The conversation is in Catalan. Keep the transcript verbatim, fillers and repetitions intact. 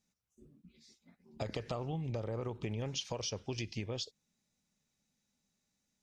Aquest àlbum de rebre opinions força positives